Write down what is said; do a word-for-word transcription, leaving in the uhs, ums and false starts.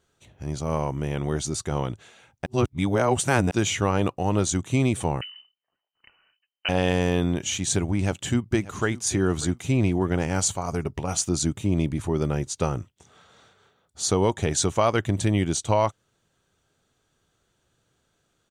And he's, oh man, where's this going? And look, we will stand at this shrine on a zucchini farm. And she said, we have two big crates here of zucchini. We're going to ask Father to bless the zucchini before the night's done. So, okay, so Father continued his talk.